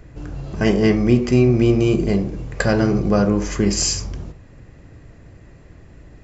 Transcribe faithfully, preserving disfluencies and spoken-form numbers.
I Am meeting Minnie At Kallang Bahru First